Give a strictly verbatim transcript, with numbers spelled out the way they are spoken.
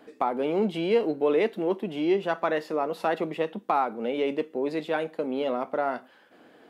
paga em um dia o boleto, no outro dia já aparece lá no site objeto pago, né? E aí depois ele já encaminha lá para